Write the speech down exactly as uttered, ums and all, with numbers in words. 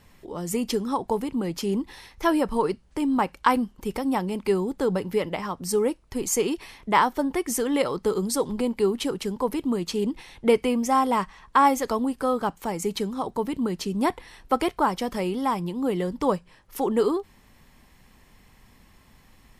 di chứng hậu covid mười chín. Theo Hiệp hội Tim mạch Anh, thì các nhà nghiên cứu từ Bệnh viện Đại học Zurich, Thụy Sĩ đã phân tích dữ liệu từ ứng dụng nghiên cứu triệu chứng covid mười chín để tìm ra là ai sẽ có nguy cơ gặp phải di chứng hậu covid mười chín nhất, và kết quả cho thấy là những người lớn tuổi, phụ nữ